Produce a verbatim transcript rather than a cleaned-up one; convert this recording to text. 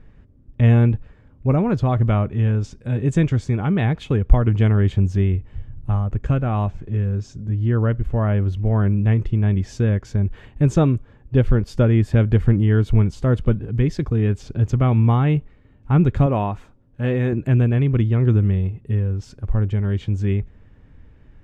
And what I want to talk about is, uh, it's interesting, I'm actually a part of Generation Z. Uh, the cutoff is the year right before I was born, nineteen ninety-six, and, and some different studies have different years when it starts, but basically it's it's about my, I'm the cutoff, and, and then anybody younger than me is a part of Generation Z.